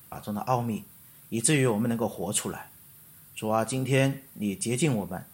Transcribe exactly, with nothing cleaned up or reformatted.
啊中的奥秘，以至于我们能够活出来。主啊，今天你洁净我们，